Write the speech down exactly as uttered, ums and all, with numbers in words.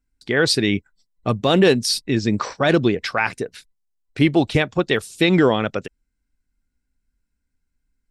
scarcity, abundance is incredibly attractive. People can't put their finger on it, but